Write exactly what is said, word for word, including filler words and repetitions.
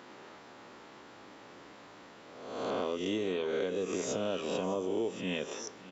е когда писать у тебя мозгов нет